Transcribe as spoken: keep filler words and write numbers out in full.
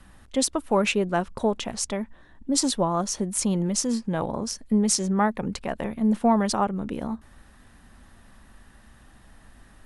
Just before she had left Colchester, Missus Wallace had seen Missus Knowles and Missus Markham together in the former's automobile.